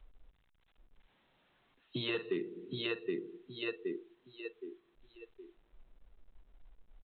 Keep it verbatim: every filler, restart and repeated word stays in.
siete, siete, siete, siete, siete.